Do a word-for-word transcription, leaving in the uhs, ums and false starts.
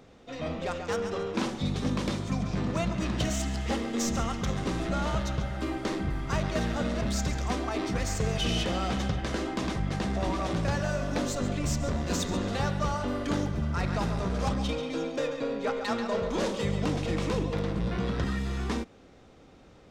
Ja, and the boogie boogie flew. When we kissed and we started to flirt, I get her lipstick on my dressy shirt. For a fella who's a policeman, this will never do. I got the rocking new yeah, and the boogie woogie flew.